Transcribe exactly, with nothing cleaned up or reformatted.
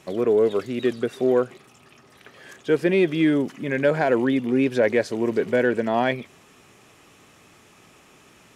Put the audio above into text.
a little overheated before. So if any of you, you know, know how to read leaves, I guess, a little bit better than I,